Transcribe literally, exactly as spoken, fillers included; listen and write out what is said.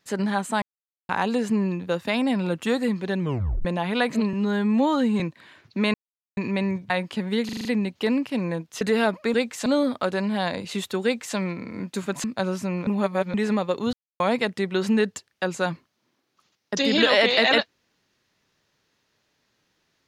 til den her sang. Jeg har aldrig sådan været fan af hende eller dyrket hende på den måde. Men jeg har heller ikke sådan noget imod hende. Men, men jeg kan virkelig genkende til det her billede og den her historik, som du fortæller, altså som nu har været, ligesom har været udsat for, ikke? At det er blevet sådan lidt, altså... At det er helt okay. At, at, at,